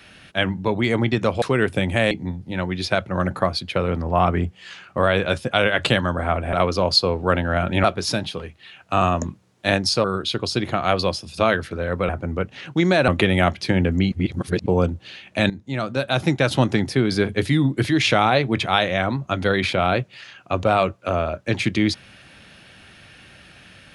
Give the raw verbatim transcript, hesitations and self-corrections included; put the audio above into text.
And but we and we did the whole Twitter thing. Hey, and, you know, we just happened to run across each other in the lobby, or I I, th I, I can't remember how it happened. I was also running around, you know, up essentially. Um, and so for Circle City Con, I was also the photographer there, but it happened. But we met, I'm getting an opportunity to meet people, and and you know, that, I think that's one thing too, is if you if you're shy, which I am, I'm very shy about uh, introducing